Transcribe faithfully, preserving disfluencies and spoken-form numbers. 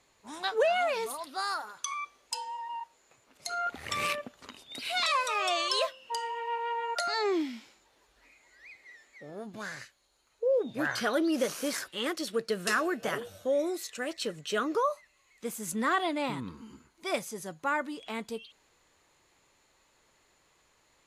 Where is... Hey! Mm. You're telling me that this ant is what devoured that whole stretch of jungle? This is not an ant. Hmm. This is a Barbie antic